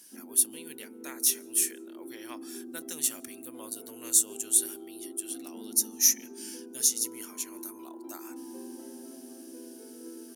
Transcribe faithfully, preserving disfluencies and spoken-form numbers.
为什么？因为两大强权啊 ，OK 哈。那邓小平跟毛泽东那时候就是很明显就是老二哲学，那习近平好像要当老大。